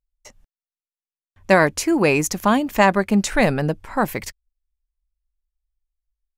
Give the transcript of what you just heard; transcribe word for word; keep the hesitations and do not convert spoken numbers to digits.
There are two ways to find fabric and trim in the perfect